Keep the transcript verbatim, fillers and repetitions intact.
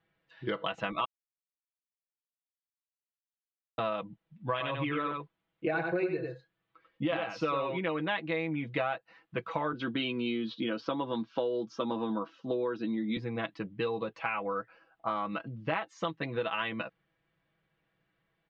Yep. Last time. Uh, Rhino, Rhino Hero. Hero. Yeah, I played this. Yeah, yeah so, so, you know, in that game, you've got the cards are being used. You know, some of them fold, some of them are floors, and you're using that to build a tower. Um, that's something that I'm